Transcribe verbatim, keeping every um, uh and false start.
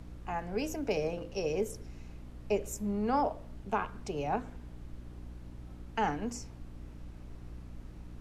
And the reason being is it's not that dear, and